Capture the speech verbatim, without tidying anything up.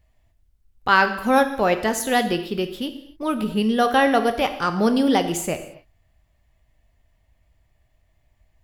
পাকঘৰত পঁইতাচোৰা দেখি দেখি মোৰ ঘিণ লগাৰ লগতে আমনিও লাগিছে।